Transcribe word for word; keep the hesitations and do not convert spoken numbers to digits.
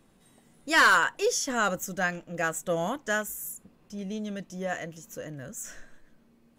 Ja, ich habe zu danken, Gaston, dass die Linie mit dir endlich zu Ende ist.